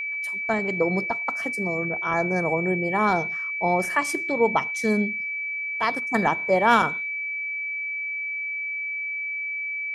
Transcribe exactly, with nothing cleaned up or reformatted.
적당하게 너무 딱딱하지 않은 얼음이랑 어, 사십 도로 맞춘 따뜻한 라떼랑